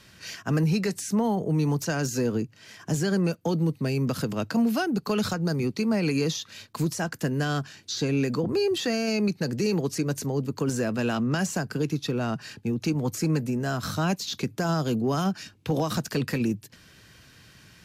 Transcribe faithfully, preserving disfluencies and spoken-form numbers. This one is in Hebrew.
המנהיג עצמו הוא ממוצא הזרי. הזרי מאוד מוטמעים בחברה. כמובן, בכל אחד מהמיעוטים האלה יש קבוצה קטנה של גורמים שמתנגדים, רוצים עצמאות וכל זה, אבל המסה הקריטית של המיעוטים רוצים מדינה אחת, שקטה, רגועה, פורחת כלכלית.